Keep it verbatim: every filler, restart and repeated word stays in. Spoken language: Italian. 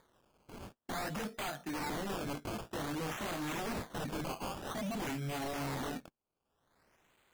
La maggior parte delle loro persone sono rivestite da fasce di legno lungo.